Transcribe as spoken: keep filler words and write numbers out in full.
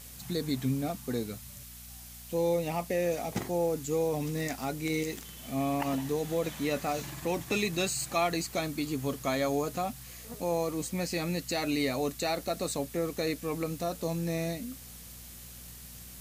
Display भी ढूंढना पड़ेगा। तो यहाँ पे आपको जो हमने आगे दो बोर्ड किया था, टोटली दस कार्ड इसका एम पी जी फोर का आया हुआ था और उसमें से हमने चार लिया और चार का तो सॉफ्टवेयर का ही प्रॉब्लम था, तो हमने